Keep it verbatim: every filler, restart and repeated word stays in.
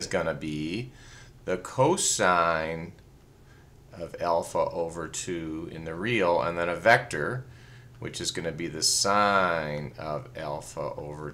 is going to be the cosine of alpha over two in the real, and then a vector, which is going to be the sine of alpha over